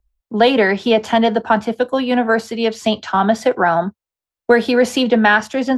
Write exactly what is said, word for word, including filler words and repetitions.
Later, he attended the Pontifical University of Saint Thomas at Rome, where he received a master's in